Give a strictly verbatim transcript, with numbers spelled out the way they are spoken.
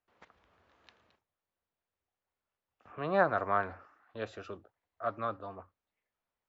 У меня нормально. Я сижу одна дома.